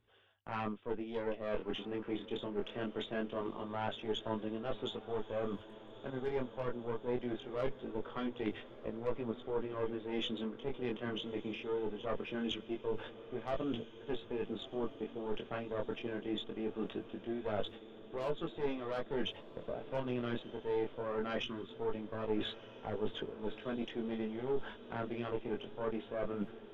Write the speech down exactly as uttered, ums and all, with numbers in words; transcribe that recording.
um, for the year ahead, which is an increase of just under ten percent on, on last year's funding, and that's to support them and the really important work they do throughout the county in working with sporting organisations, and particularly in terms of making sure that there's opportunities for people who haven't participated in sport before to find opportunities to be able to, to do that. We're also seeing a record funding announcement today for our national sporting bodies uh, was, was twenty-two million euro, and being allocated to forty-seven